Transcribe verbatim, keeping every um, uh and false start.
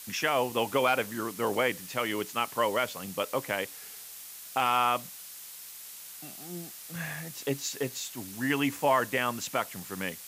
show, they'll go out of your, their way to tell you it's not pro wrestling, but okay. Uh, it's, it's, it's really far down the spectrum for me.